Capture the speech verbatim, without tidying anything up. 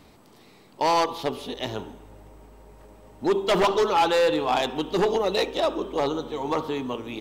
और सबसे अहम मुत्तफ़क़ुन अलैह रिवायत, मुत्तफ़क़ुन अलैह क्या, वो तो हज़रत उमर से भी मरवी